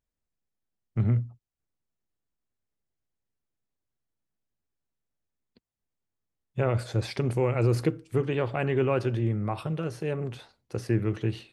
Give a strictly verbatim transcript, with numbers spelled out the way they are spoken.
Mhm. Ja, das stimmt wohl. Also es gibt wirklich auch einige Leute, die machen das eben, dass sie wirklich